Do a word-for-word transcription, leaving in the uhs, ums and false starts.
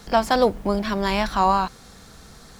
เราสรุปมึงทำอะไรให้เขาอ่ะ